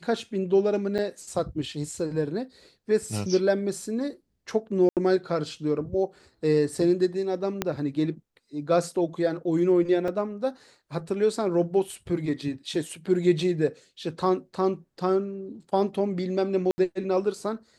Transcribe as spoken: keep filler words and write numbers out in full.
kaç bin dolara mı ne satmış hisselerini ve Evet. sinirlenmesini çok normal karşılıyorum. O e, senin dediğin adam da hani gelip e, gazete okuyan, oyun oynayan adam da hatırlıyorsan robot süpürgeci, şey süpürgeciydi. İşte tan tan tan Phantom bilmem ne modelini alırsan